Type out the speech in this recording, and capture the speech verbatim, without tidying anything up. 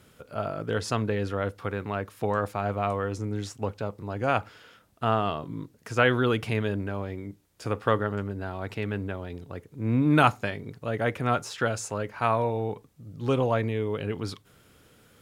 Uh, there are some days where I've put in like four or five hours and just looked up and like, ah, um, because I really came in knowing to the program I'm in now, I came in knowing like nothing. Like I cannot stress like how little I knew, and it was